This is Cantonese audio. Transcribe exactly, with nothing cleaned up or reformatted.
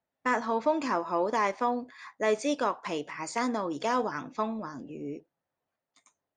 八號風球好大風，荔枝角琵琶山路而家橫風橫雨